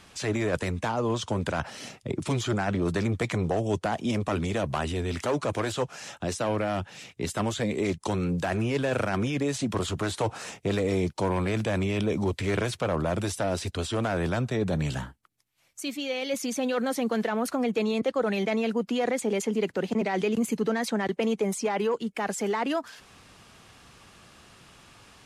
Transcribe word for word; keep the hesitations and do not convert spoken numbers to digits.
serie de atentados contra eh, funcionarios del IMPEC en Bogotá y en Palmira, Valle del Cauca. Por eso, a esta hora estamos eh, con Daniela Ramírez y, por supuesto, el eh, coronel Daniel Gutiérrez para hablar de esta situación. Adelante, Daniela. Sí, Fidel, sí, señor, nos encontramos con el teniente coronel Daniel Gutiérrez. Él es el director general del Instituto Nacional Penitenciario y Carcelario.